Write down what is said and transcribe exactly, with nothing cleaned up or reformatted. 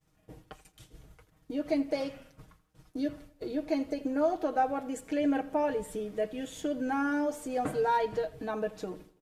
You can take you you can take note of our disclaimer policy that you should now see on slide number two.